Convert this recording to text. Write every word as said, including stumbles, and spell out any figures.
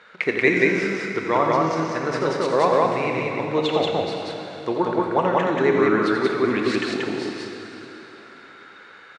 Kid vases, the bronzes, and the silks are all made in humblest homes, the work of one or two laborers with rudimentary tools.